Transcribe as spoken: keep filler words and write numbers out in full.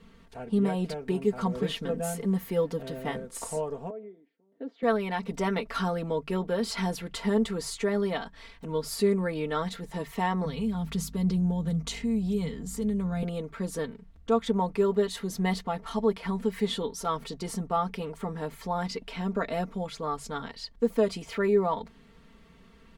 He made big accomplishments in the field of defence. Australian academic Kylie Moore-Gilbert has returned to Australia and will soon reunite with her family after spending more than two years in an Iranian prison. Doctor Moore-Gilbert was met by public health officials after disembarking from her flight at Canberra Airport last night. The thirty-three-year-old